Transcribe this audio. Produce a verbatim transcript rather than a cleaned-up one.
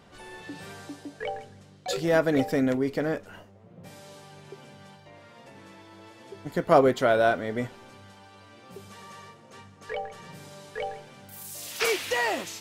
Do you have anything to weaken it? We could probably try that, maybe. Eat this!